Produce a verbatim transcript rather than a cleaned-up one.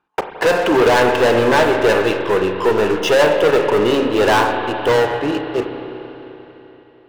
Cattura anche animali terricoli come lucertole, conigli, ratti, topi e